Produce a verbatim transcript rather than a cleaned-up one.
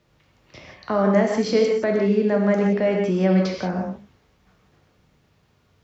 А у нас еще есть Полина, маленькая девочка.